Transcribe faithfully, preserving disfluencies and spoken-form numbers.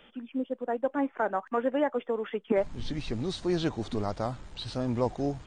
Zwróciliśmy się tutaj do Państwa, no może Wy jakoś to ruszycie. Rzeczywiście, mnóstwo jeżyków tu lata przy samym bloku.